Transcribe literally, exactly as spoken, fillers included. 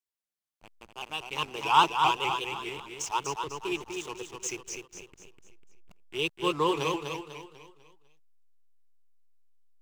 कि हम निजात पाने के लिए इंसानों को तीन हिस्सों में तकसीम करते हैं। एक वो लोग हैं